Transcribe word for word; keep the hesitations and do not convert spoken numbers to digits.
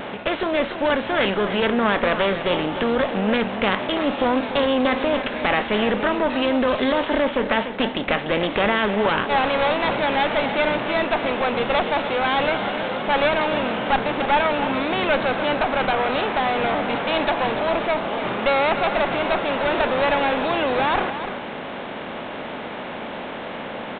Es un esfuerzo del gobierno a través del INTUR, MEPCA, INIFON e INATEC para seguir promoviendo las recetas típicas de Nicaragua. A nivel nacional se hicieron ciento cincuenta y tres festivales, salieron, participaron mil ochocientos protagonistas en los distintos concursos, de esos trescientos cincuenta tuvieron algún lugar.